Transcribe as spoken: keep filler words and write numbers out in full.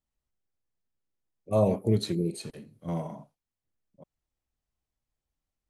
어, 그렇지, 그렇지. 어,